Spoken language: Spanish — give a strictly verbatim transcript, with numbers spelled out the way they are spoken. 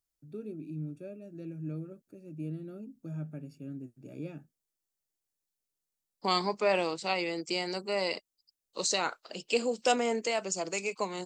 Arturo, y, y muchos de, las- de los logros que se tienen hoy, pues aparecieron desde allá. Juanjo, pero, o sea, yo entiendo que, o sea, es que justamente a pesar de que come-